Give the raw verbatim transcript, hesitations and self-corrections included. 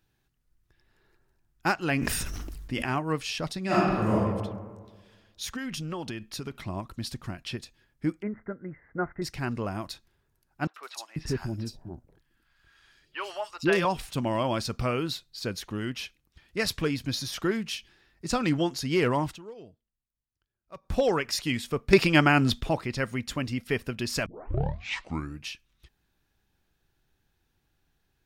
At length, the hour of shutting up arrived. Scrooge nodded to the clerk, Mister Cratchit, who instantly snuffed his candle out and put on his hat. On his hat. "You'll want the day yeah. off tomorrow, I suppose," said Scrooge. "Yes, please, Missus Scrooge. It's only once a year after all." "A poor excuse for picking a man's pocket every twenty-fifth of December, Scrooge."